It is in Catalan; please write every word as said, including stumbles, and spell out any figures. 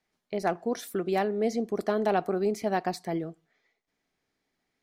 És el curs fluvial més important de la província de Castelló.